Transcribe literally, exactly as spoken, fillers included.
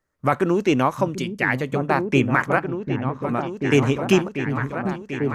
Và cái núi tiền nó không chỉ trả cho chúng ta tiền mặt đó, mà tiền hiện kim.